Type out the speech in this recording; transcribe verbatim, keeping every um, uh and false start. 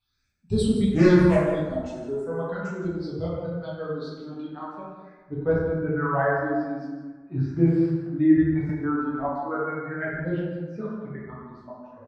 This would be good for any country, but from a country that is a permanent member of the Security Council, the question that arises is, is this leading the Security Council and then the United Nations itself to become dysfunctional?